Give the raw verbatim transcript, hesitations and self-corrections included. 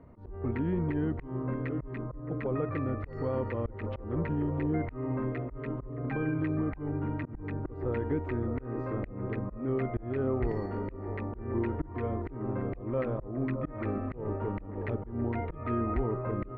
Polini ego, Opala connect Waba, Nambini ego, Malinwego, because I get a mess and them know the air water. Go do their thing, I won't give them fuck on. I've been monkey, they walk on.